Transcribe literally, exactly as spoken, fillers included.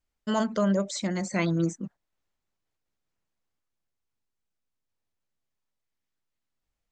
Un montón de opciones ahí mismo.